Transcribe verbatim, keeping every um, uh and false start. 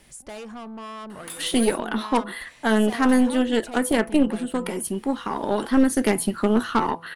是有，然后嗯，他们就是，而且并不是说感情不好哦，他们是感情很好，